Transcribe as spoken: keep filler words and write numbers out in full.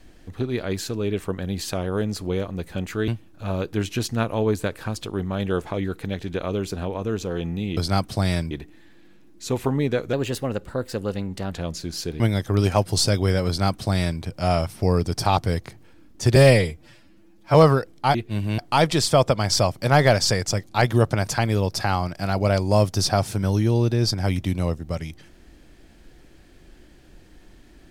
completely isolated from any sirens way out in the country, uh, there's just not always that constant reminder of how you're connected to others and how others are in need. It was not planned. So for me, that that was just one of the perks of living downtown Sioux City. I mean, like a really helpful segue that was not planned uh, for the topic today. However, I, mm-hmm. I've just felt that myself, and I got to say, it's like I grew up in a tiny little town, and I, what I loved is how familial it is and how you do know everybody.